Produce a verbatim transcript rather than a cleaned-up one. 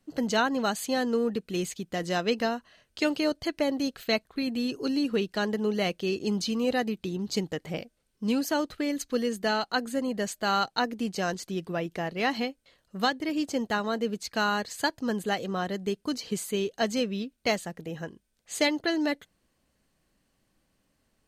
ਪੰਜਾਹ ਨਿਵਾਸੀਆਂ ਨੂੰ ਡਿਪਲੇਸ ਕੀਤਾ ਜਾਵੇਗਾ ਕਿਉਂਕਿ ਉੱਥੇ ਪੈਂਦੀ ਇੱਕ ਫੈਕਟਰੀ ਦੀ ਉੱਲੀ ਹੋਈ ਕੰਧ ਨੂੰ ਲੈ ਕੇ ਇੰਜੀਨੀਅਰਾਂ ਦੀ ਟੀਮ ਚਿੰਤਤ ਹੈ। ਨਿਊ ਸਾਊਥ ਵੇਲਜ਼ ਪੁਲਿਸ ਦਾ ਅਗਜ਼ਨੀ ਦਸਤਾ ਅੱਗ ਦੀ ਜਾਂਚ ਦੀ ਅਗਵਾਈ ਕਰ ਰਿਹਾ ਹੈ। ਵੱਧ ਰਹੀ ਚਿੰਤਾਵਾਂ ਦੇ ਵਿਚਕਾਰ ਸੱਤ ਮੰਜ਼ਲਾ ਇਮਾਰਤ ਦੇ ਕੁਝ ਹਿੱਸੇ ਅਜੇ ਵੀ ਢਹਿ ਸਕਦੇ ਹਨ। Central metro